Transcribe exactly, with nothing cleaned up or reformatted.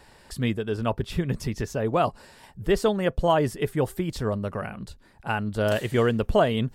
me that there's an opportunity to say, well, this only applies if your feet are on the ground, and uh, if you're in the plane,